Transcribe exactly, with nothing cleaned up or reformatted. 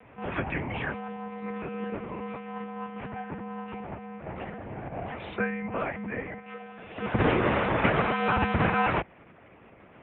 Say my name.